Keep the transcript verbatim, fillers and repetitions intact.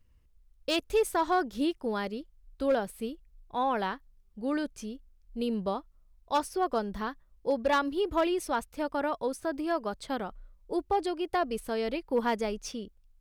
ଏଥିସହ ଘିକୁଆଁରୀ, ତୁଳସୀ, ଅଁଳା, ଗୁଳୁଚି, ନିମ୍ବ, ଅଶ୍ୱଗନ୍ଧା ଓ ବ୍ରାହ୍ମୀ ଭଳି ସ୍ୱାସ୍ଥ୍ୟକର ଔଷଧୀୟ ଗଛର ଉପଯୋଗିତା ବିଷୟରେ କୁହାଯାଇଛି ।